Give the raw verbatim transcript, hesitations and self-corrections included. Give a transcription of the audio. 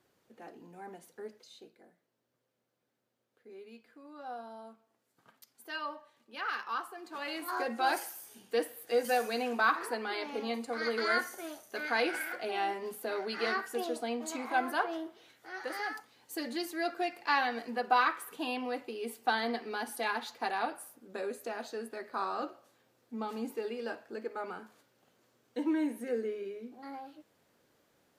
with that enormous earth shaker. Pretty cool. So yeah, awesome toys, good books. This is a winning box in my opinion, totally worth the price. And so we give Sister Lane two thumbs up. This one. So just real quick, um, the box came with these fun mustache cutouts, bow stashes they're called. Mommy Silly, look, look at Mama. Am I silly?